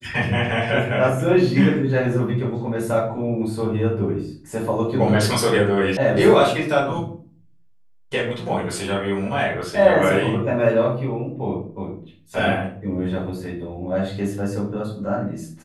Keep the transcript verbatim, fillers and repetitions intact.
Na sua gira, eu já resolvi que eu vou começar com o Sorria dois. Que Você falou que o Começa com dois. Sorria dois. É, Eu você, acho que ele tá no. Que é muito bom, e você já viu um, é, você já é, você falou vai. que é melhor que o um, pô. Pô, tipo, sabendo É. que o um eu já gostei do um, eu acho que esse vai ser o próximo da lista.